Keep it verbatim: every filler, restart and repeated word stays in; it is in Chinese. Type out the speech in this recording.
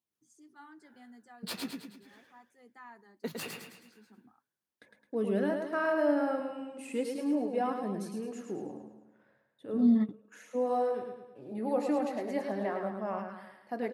西方这边的教育，你觉得它最大的这个优势是什么？我觉得他的学习目标很清楚，就嗯说如果是用成绩衡量的话，他对